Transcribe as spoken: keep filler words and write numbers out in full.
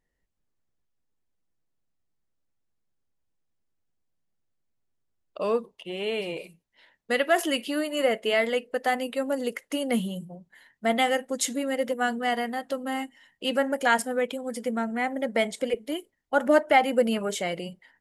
Okay. मेरे पास लिखी हुई नहीं रहती यार, लाइक पता नहीं क्यों मैं लिखती नहीं हूँ। मैंने अगर कुछ भी मेरे दिमाग में आ रहा है ना, तो मैं इवन मैं क्लास में बैठी हूँ, मुझे दिमाग में आया, मैंने बेंच पे लिख दी, और बहुत प्यारी बनी है वो शायरी।